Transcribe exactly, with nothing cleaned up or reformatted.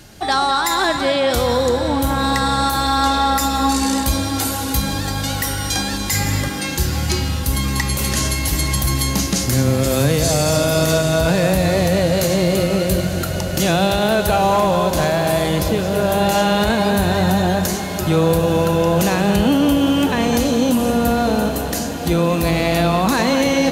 Đó rượu hồng người ơi nhớ câu thề xưa dù nắng hay mưa dù nghèo hay